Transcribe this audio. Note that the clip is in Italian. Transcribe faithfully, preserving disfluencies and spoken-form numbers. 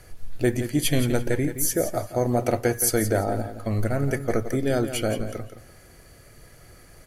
L'edificio in laterizio ha forma trapezoidale con grande cortile al centro.